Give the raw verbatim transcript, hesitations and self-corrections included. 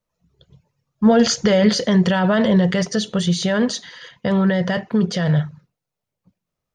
Molts d'ells entraven en aquestes posicions en una edat mitjana.